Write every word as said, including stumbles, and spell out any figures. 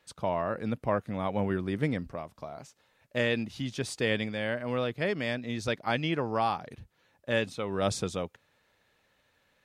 car in the parking lot when we were leaving improv class, and he's just standing there, and we're like, hey, man. And he's like, I need a ride. And so Russ says, okay.